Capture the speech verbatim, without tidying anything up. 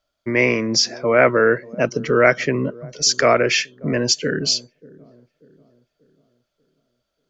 remains, however, at the direction of the Scottish ministers.